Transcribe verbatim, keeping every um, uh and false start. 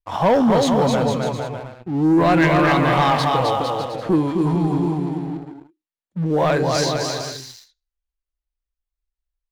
homeless woman running around the hospital who, who was